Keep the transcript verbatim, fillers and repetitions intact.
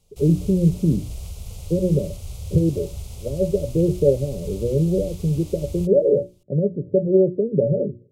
A T and T, internet, cable. Why is that bill so high? Is there any way I can get that thing lower? I know it's a simple little thing, but hey,